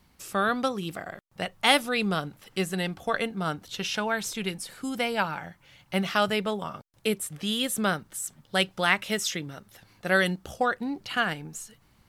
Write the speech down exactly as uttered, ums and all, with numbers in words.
firm believer that every month is an important month to show our students who they are and how they belong. It's these months, like Black History Month, that are important times